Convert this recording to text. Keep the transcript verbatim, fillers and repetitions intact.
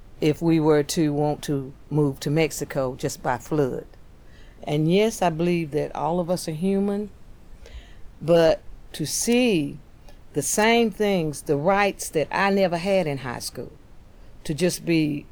if we were to want to move to Mexico just by flood. And yes, I believe that all of us are human, but to see the same things, the rights that I never had in high school, to just be